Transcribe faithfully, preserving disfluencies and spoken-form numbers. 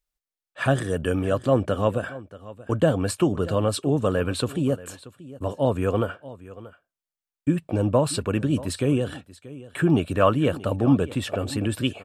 Herredømme i Atlanterhavet, og dermed Storbritannias overlevelse og frihet, var avgjørende. Uten en base på de britiske øyer kunne ikke de allierte ha bombet Tysklands industri.